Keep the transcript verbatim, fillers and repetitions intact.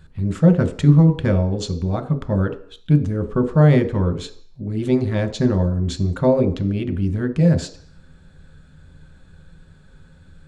In front of two hotels a block apart stood their proprietors, waving hats and arms and calling to me to be their guest.